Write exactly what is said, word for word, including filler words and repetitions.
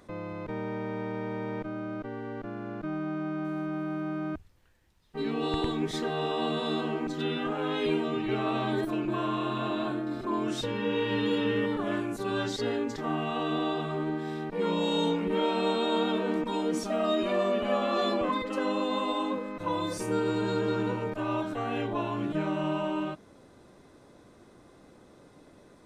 永生之爱永远丰满，不是恩泽深长，永远共享，永远完整，好似大海汪洋。